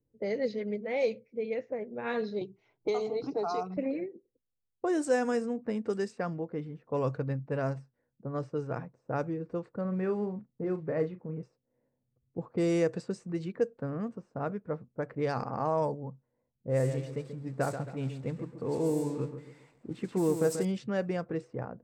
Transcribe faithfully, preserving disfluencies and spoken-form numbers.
dele, Gemini, cria essa imagem, e Tá aí no instante complicado. cria. Pois é, mas não tem todo esse amor que a gente coloca dentro das, das nossas artes, sabe? Eu tô ficando meio, meio bad com isso. Porque a pessoa se dedica tanto, sabe, pra, pra criar algo. É, a gente tem que lidar com o cliente o tempo todo. E, tipo, parece que a gente não é bem apreciado.